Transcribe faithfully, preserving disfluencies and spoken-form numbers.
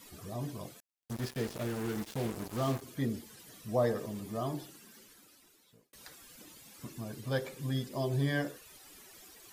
the ground. Well, in this case I already soldered the ground pin wire on the ground. So put my black lead on here,